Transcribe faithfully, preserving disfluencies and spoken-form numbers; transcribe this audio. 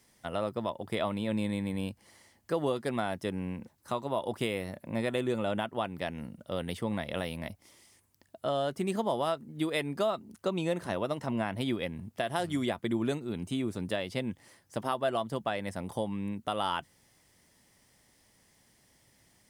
แล้วเราก็บอกโอเคเอานี้เอานี้นี่นี่ก็เวิร์กกันมาจนเขาก็บอกโอเคงั้นก็ได้เรื่องแล้วนัดวันกันเออในช่วงไหนอะไรยังไงเอ่อทีนี้เขาบอกว่า ยู เอ็น ก็ก็มีเงื่อนไขว่าต้องทำงานให้ ยู เอ็น แต่ถ้ายูอยากไปดูเรื่องอื่นที่ยูสนใจเช่นสภาพแวดล้อมทั่วไปในสังคมตลาด